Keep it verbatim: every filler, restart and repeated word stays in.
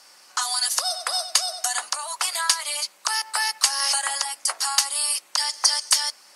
I wanna f but I'm broken hearted. Cry, cry, cry, but I like to party. Touch, touch, touch.